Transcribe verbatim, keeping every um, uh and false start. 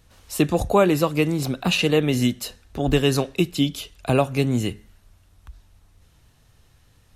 C'est pourquoi les organismes H L M hésitent, pour des raisons éthiques, à l'organiser.